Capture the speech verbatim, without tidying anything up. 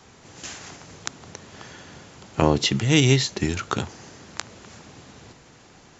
а у тебя есть дырка